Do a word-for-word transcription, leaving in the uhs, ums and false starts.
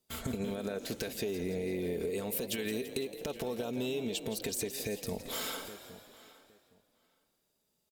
Voilà, tout à fait. Et, et en fait, je l'ai pas programmée, mais je pense qu'elle s'est faite en,